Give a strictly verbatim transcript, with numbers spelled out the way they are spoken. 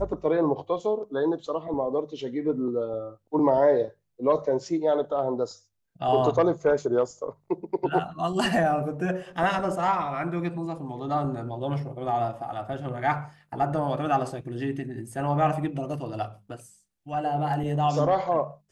هات الطريق المختصر، لان بصراحه ما قدرتش اجيب ال- قول معايا اللي هو التنسيق يعني بتاع هندسه. كنت اه. طالب فاشل يا اسطى. لا والله يا كنت انا انا صراحه أنا عندي وجهه نظر في الموضوع ده، ان الموضوع مش معتمد على على فشل ونجاح، على قد ما هو معتمد على سيكولوجيه الانسان، هو بيعرف يجيب درجات ولا لا بس، ولا بقى ليه دعوه بالنتيجه. بصراحه